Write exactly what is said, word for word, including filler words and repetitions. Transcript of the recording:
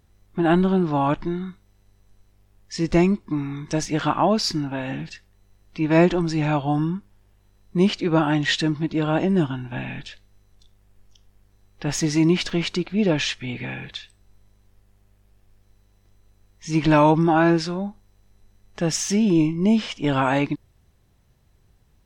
Mit anderen Worten, sie denken, dass ihre Außenwelt, die Welt um sie herum, nicht übereinstimmt mit ihrer inneren Welt, dass sie sie nicht richtig widerspiegelt. Sie glauben also, dass sie nicht ihre eigene